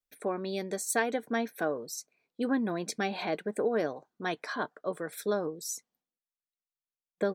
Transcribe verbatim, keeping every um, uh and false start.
for me in the sight of my foes. You anoint my head with oil, my cup overflows. The